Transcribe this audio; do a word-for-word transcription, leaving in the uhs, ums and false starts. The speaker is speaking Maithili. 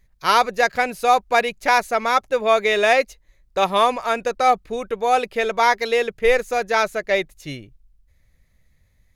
आब जखन सब परीक्षा समाप्त भऽ गेल अछि तऽ हम अन्ततः फुटबॉल खेलबाक लेल फेरसँ जा सकैत छी।